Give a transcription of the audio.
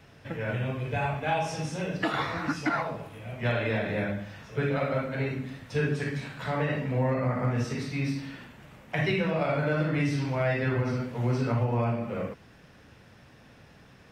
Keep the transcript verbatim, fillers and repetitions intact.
Yeah. You know, but now, now since then it's been pretty solid. You know? Yeah, yeah, yeah. But uh, I mean, to, to comment more on, on the sixties, I think uh, another reason why there wasn't wasn't a whole lot of